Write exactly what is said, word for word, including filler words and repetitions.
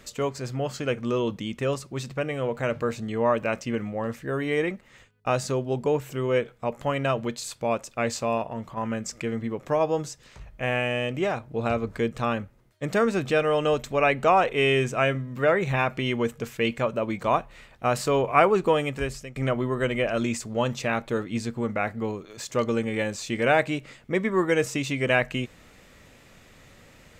strokes is mostly like little details, which depending on what kind of person you are, that's even more infuriating. Uh, so we'll go through it. I'll point out which spots I saw on comments giving people problems, and yeah, we'll have a good time. In terms of general notes, what I got is I'm very happy with the fake out that we got. Uh, so I was going into this thinking that we were going to get at least one chapter of Izuku and Bakugo struggling against Shigaraki. Maybe we were going to see Shigaraki